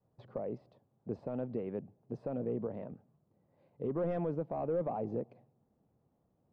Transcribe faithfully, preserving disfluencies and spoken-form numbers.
Christ, the son of David, the son of Abraham. Abraham was the father of Isaac,